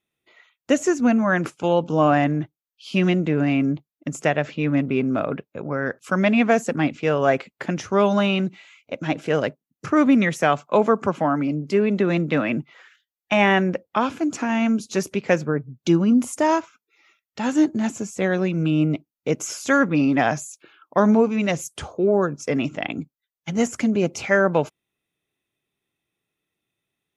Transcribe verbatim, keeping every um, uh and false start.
This is when we're in full-blown human doing instead of human being mode. Where for many of us, it might feel like controlling. It might feel like proving yourself, overperforming, doing, doing, doing. And oftentimes, just because we're doing stuff doesn't necessarily mean it's serving us or moving us towards anything. And this can be a terrible